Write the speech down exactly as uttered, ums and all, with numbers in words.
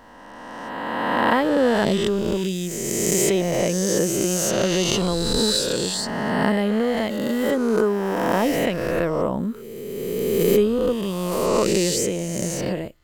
I don't believe same things as these original posters, and I know that even though I think they're wrong, they believe what they're saying is correct.